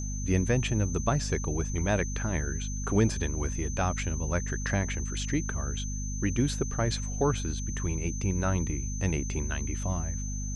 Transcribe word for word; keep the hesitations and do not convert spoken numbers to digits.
The invention of the bicycle with pneumatic tires, coincident with the adoption of electric traction for streetcars, reduced the price of horses between eighteen ninety and eighteen ninety-five.